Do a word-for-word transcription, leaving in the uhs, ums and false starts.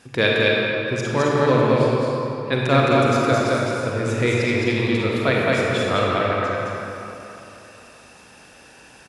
Dead, his torn clothes, and thought with disgust of his haste continuing to a fight by such non-violence.